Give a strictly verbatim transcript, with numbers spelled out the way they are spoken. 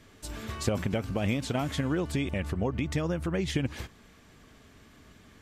Self-conducted by Hanson Auction Realty, and for more detailed information,